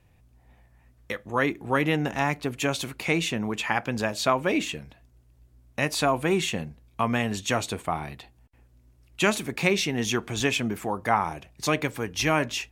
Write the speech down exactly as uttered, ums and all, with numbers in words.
It, right, right in the act of justification, which happens at salvation. At salvation, a man is justified. Justification is your position before God. It's like if a judge